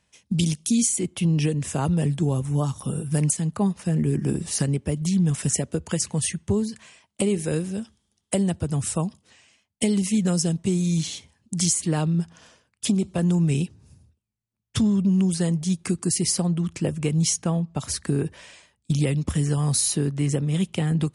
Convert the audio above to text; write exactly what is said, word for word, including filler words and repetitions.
Bilkis est une jeune femme, elle doit avoir vingt-cinq ans, enfin le, le, ça n'est pas dit, mais enfin c'est à peu près ce qu'on suppose. Elle est veuve, elle n'a pas d'enfant, elle vit dans un pays d'islam qui n'est pas nommé. Tout nous indique que c'est sans doute l'Afghanistan parce que il y a une présence des Américains,